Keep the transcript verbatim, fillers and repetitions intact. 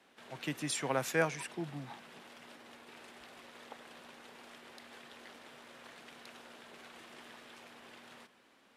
enquêter sur l'affaire jusqu'au bout.